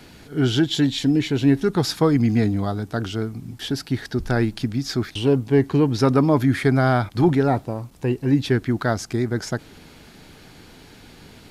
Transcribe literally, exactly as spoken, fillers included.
życzyć, myślę, że nie tylko w swoim imieniu, ale także wszystkich tutaj kibiców, żeby klub zadomowił się na długie lata w tej elicie piłkarskiej w Ekstraklasie.